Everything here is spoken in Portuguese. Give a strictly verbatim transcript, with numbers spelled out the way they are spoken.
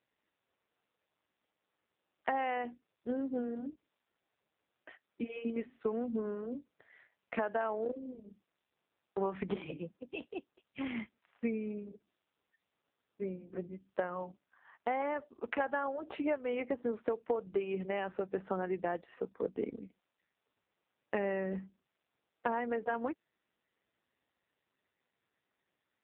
É, uhum. Isso, uhum. Cada um Wolfgang. Sim, sim, bonitão. É, cada um tinha meio que assim, o seu poder, né? A sua personalidade, o seu poder. É. Ai, mas dá muito.